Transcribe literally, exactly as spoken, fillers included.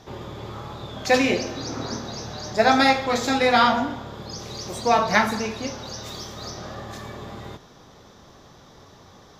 चलिए जरा मैं एक क्वेश्चन ले रहा हूं, उसको आप ध्यान से देखिए।